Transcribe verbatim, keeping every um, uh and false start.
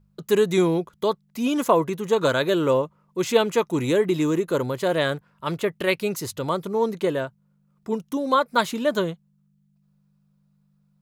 पत्र दिवंक तो तीन फावटीं तुज्या घरा गेल्लो अशी आमच्या कुरियर डिलिव्हरी कर्मचाऱ्यान आमच्या ट्रॅकिंग सिस्टमांत नोंद केल्या, पूण तूं मात नाशिल्लें थंय.